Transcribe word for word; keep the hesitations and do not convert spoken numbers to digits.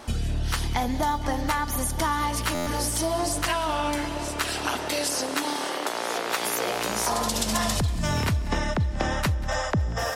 And open up the skies, give us two stars. I'll kiss the night, seconds on your mind.